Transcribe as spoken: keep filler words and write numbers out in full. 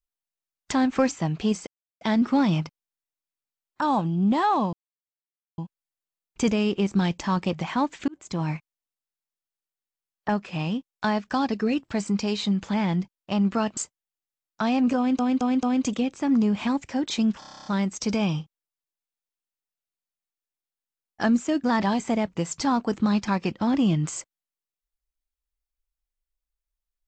Time for some peace and quiet. Oh no! Today is my talk at the health food store. Okay, I've got a great presentation planned and brought. I am going, going, going, going to get some new health coaching clients today. I'm so glad I set up this talk with my target audience.